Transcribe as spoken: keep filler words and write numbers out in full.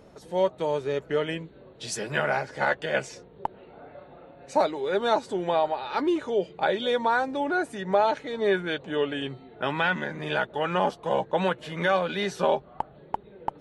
Las fotos de Piolín. Sí, señoras hackers. Salúdeme a su mamá, mijo. Ahí le mando unas imágenes de Piolín. No mames, ni la conozco. ¿Cómo chingados le hizo?